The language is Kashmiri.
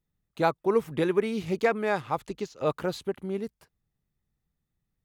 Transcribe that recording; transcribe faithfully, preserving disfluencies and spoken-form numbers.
کیٛاہ قَُلُف ڈیلیوری ہیٚکیٛاہ مےٚ ہفتہٕ کِس أخرس پٮ۪ٹھ مٕلِتھ؟